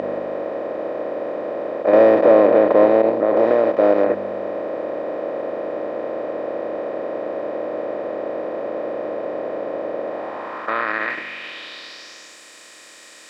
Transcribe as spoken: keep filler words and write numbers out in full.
Então tem como argumentar, né?